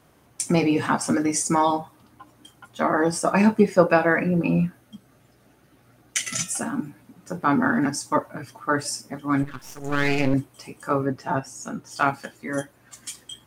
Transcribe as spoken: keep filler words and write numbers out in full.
maybe you have some of these small jars. So I hope you feel better, Amy. It's, um, it's a bummer. And of course, everyone has to worry and take COVID tests and stuff if you're